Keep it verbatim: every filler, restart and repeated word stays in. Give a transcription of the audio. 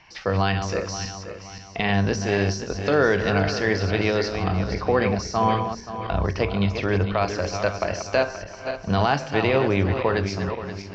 for line six. And this is the third in our series of videos on recording a song. Uh, we're taking you through the process step by step. In the last video, we recorded some